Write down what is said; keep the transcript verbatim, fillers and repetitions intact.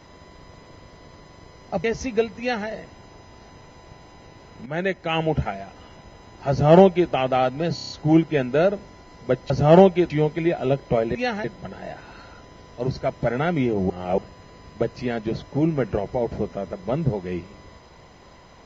अब ऐसी गलतियां हैं, मैंने काम उठाया, हजारों की तादाद में स्कूल के अंदर बच्चों हजारों की बच्चियों के लिए अलग टॉयलेट बनाया और उसका परिणाम ये हुआ, बच्चियां जो स्कूल में ड्रॉप आउट होता था बंद हो गई।